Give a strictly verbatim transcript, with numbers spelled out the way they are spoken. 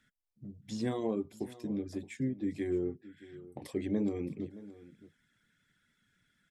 bien, heu, profiter de nos études et que, entre guillemets, nos nos